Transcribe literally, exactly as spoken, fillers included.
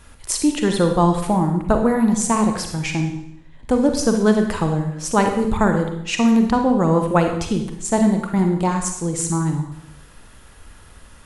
Its features are well-formed, but wearing a sad expression. The lips of livid color, slightly parted, showing a double row of white teeth set in a grim, ghastly smile.